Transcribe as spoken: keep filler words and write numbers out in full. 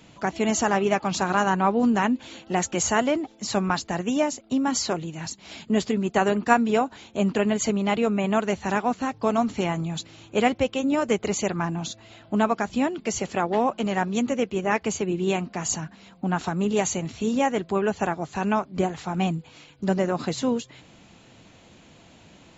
vocaciones a la vida consagrada no abundan, las que salen son más tardías y más sólidas. Nuestro invitado, en cambio, entró en el Seminario Menor de Zaragoza con once años. Era el pequeño de tres hermanos. Una vocación que se fraguó en el ambiente de piedad que se vivía en casa. Una familia sencilla del pueblo zaragozano de Alfamén, donde don Jesús